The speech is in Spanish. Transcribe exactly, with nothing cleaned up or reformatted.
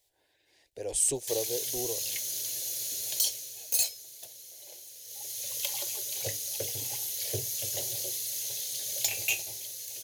pero sufro de duro.